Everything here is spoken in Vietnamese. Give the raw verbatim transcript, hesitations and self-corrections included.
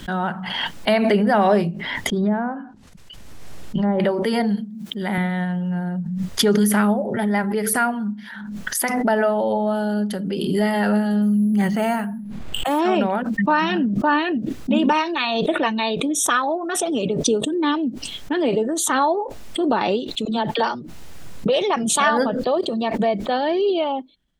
Đó, em tính rồi thì nhá, ngày đầu tiên là ờ, chiều thứ sáu là làm việc xong, xách ba lô, ờ, chuẩn bị ra ờ, nhà xe. Sau Ê, đó là khoan, khoan, ừ, đi ba ngày tức là ngày thứ sáu nó sẽ nghỉ được chiều thứ năm, nó nghỉ được thứ sáu, thứ bảy, chủ nhật lận. Biết làm sao mà em tối chủ nhật về tới